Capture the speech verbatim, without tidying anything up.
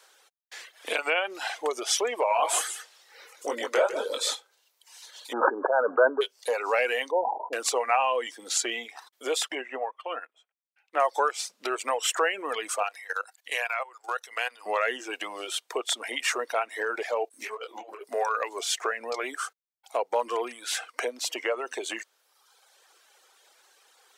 And then with the sleeve off, when you bend this, you can kind of bend it at a right angle, and so now you can see this gives you more clearance. Now, of course, there's no strain relief on here, and I would recommend, and what I usually do is put some heat shrink on here to help give it a little bit more of a strain relief. I'll bundle these pins together because you